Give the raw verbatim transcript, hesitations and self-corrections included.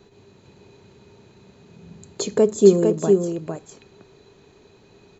чикатило ебать